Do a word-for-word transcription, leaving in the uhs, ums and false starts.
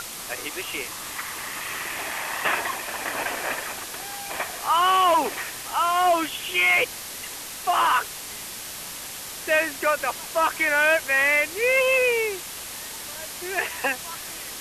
Initiate. Oh! Oh shit! Fuck! That's got the fucking hurt, man!